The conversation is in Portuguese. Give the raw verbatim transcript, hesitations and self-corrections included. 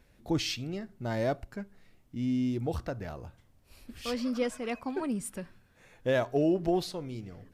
coxinha, na época, e mortadela. Hoje em dia seria comunista. É, ou bolsominion.